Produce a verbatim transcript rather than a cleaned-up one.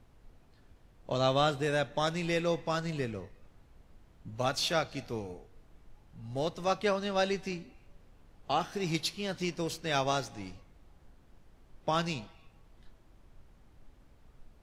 और आवाज दे रहा है पानी ले लो, पानी ले लो। बादशाह की तो मौत वाक़या होने वाली थी, आखिरी हिचकियां थी, तो उसने आवाज दी पानी।